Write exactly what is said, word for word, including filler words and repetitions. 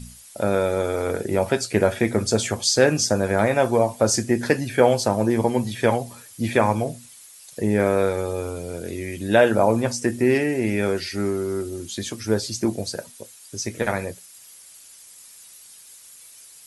Euh, et en fait, ce qu'elle a fait comme ça sur scène, ça n'avait rien à voir. Enfin, c'était très différent, ça rendait vraiment différent, différemment. Et, euh, et là, elle va revenir cet été, et euh, je, c'est sûr que je vais assister au concert, quoi. Ça, c'est clair et net.